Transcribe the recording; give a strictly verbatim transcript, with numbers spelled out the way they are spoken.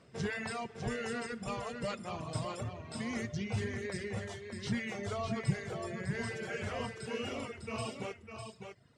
जे अपना बना लीजिए श्री राधे, अपना बना